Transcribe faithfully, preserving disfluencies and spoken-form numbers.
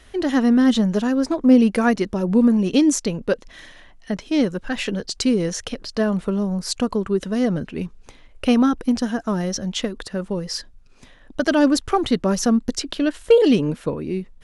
to have imagined that I was not merely guided by womanly instinct, but, and here the passionate tears, kept down for long, struggled with vehemently, came up into her eyes and choked her voice, but that I was prompted by some particular feeling for you.